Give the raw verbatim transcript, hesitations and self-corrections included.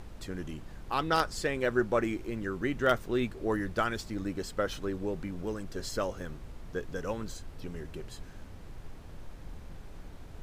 opportunity. I'm not saying everybody in your redraft league or your dynasty league especially will be willing to sell him that, that owns Jahmyr Gibbs.